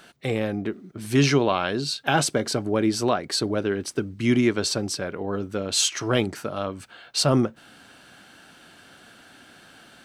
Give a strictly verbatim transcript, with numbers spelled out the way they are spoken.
and visualize aspects of what he's like. So whether it's the beauty of a sunset or the strength of some